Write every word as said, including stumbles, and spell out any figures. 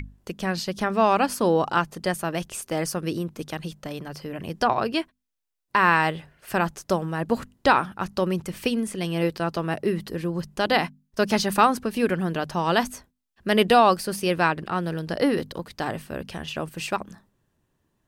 Det kanske kan vara så att dessa växter som vi inte kan hitta i naturen idag är för att de är borta, att de inte finns längre utan att de är utrotade. De kanske fanns på fjortonhundratalet, men idag så ser världen annorlunda ut och därför kanske de försvann.